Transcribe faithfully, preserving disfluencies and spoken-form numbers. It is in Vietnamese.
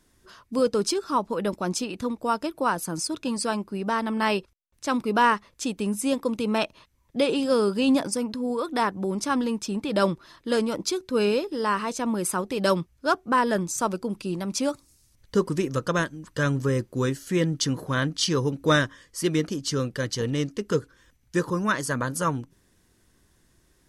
vừa tổ chức họp Hội đồng Quản trị thông qua kết quả sản xuất kinh doanh quý ba năm nay. Trong quý ba, chỉ tính riêng công ty mẹ, đê i giê ghi nhận doanh thu ước đạt bốn trăm lẻ chín tỷ đồng, lợi nhuận trước thuế là hai trăm mười sáu tỷ đồng, gấp ba lần so với cùng kỳ năm trước. Thưa quý vị và các bạn, càng về cuối phiên chứng khoán chiều hôm qua, diễn biến thị trường càng trở nên tích cực. Việc khối ngoại giảm bán dòng